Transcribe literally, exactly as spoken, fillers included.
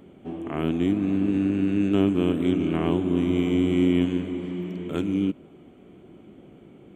عن النبأ العظيم.